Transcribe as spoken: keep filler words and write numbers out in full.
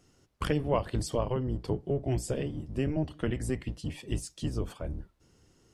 Prévoir qu'il soit remis au Haut Conseil démontre que l'exécutif est schizophrène.